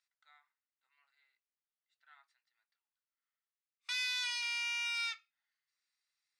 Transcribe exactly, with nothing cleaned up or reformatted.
do mlhy čtrnáct centimetrů.